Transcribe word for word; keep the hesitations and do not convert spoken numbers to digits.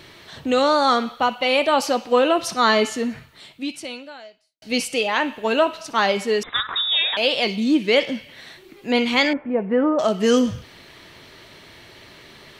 Noget om Barbados og bryllupsrejse. Vi tænker, at hvis det er en bryllupsrejse, så er alligevel. Men han bliver ved og ved.